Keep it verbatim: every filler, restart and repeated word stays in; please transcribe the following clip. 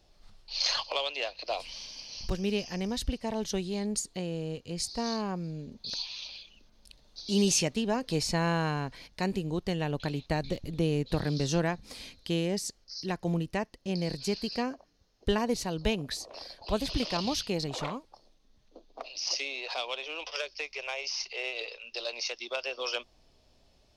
Hola, bon dia, què tal? Doncs pues mire, anem a explicar als oients eh, esta um, iniciativa que, que han tingut en la localitat de Torrembesora, que és la comunitat energètica Pla de Salvencs. Pot explicar-nos què és això? Sí, a veure, és un projecte que naix eh, de la iniciativa de dos empreses